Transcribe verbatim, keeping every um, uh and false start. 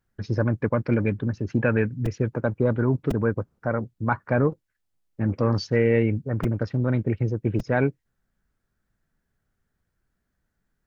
precisamente cuánto es lo que tú necesitas de, de cierta cantidad de producto, te puede costar más caro. Entonces, la implementación de una inteligencia artificial